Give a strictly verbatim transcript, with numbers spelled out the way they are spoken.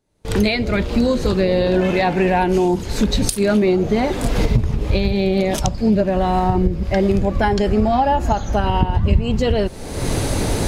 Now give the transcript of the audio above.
Dentro è chiuso, che lo riapriranno successivamente. E appunto è l'importante dimora fatta erigere